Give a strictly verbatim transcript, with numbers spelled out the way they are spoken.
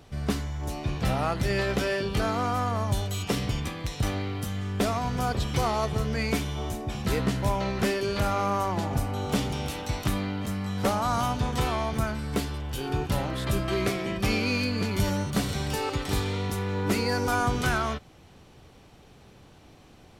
I live alone, don't much bother me, it won't be long. Come a woman who wants to be near me and my mountain.